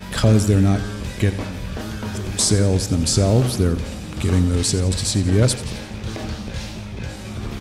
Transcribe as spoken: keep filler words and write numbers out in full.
Because they're not getting sales themselves, they're getting those sales to C V S.